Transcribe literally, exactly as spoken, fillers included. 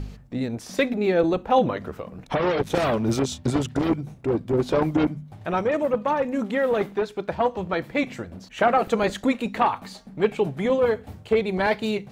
The Insignia lapel microphone. How do I sound? Is this is this good? Do I, do I sound good? And I'm able to buy new gear like this with the help of my patrons. Shout out to my squeaky cocks, Mitchell Bueller, Katie Mackey,